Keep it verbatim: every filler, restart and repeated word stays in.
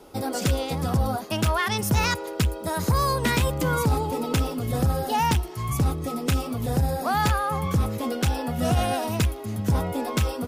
And I'ma hit the door and go out and step the whole night through. Step in the name of love. Yeah. Step in the name of love. Whoa. Clap in the name of love. Yeah. Clap in the name of